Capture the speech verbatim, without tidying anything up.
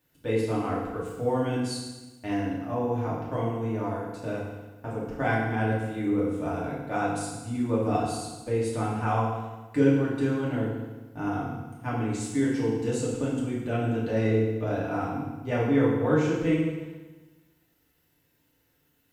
based on our performance and, oh, how prone we are to have a pragmatic view of uh, God's view of us based on how good we're doing or um, how many spiritual disciplines we've done in the day. But um, yeah, we are worshiping